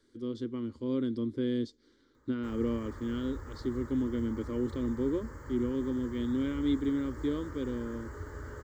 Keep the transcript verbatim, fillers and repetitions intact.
que todo sepa mejor, entonces nada, bro, al final así fue como que me empezó a gustar un poco y luego como que no era mi primera opción, pero